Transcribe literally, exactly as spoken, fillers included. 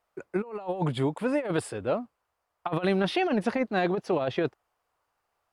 לא להרוג ג'וק וזה יהיה בסדר, אבל עם נשים אני צריך להתנהג בצורה שהיא